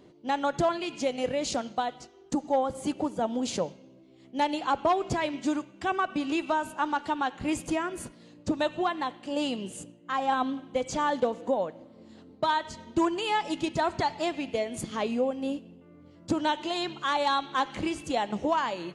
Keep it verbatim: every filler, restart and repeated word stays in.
Na not only generation but tuko siku za mwisho. Na ni about time juru kama believers ama kama Christians tumekuwa na claims, I am the child of God. But dunia ikitafuta evidence hayoni. Tuna claim I am a Christian. Why?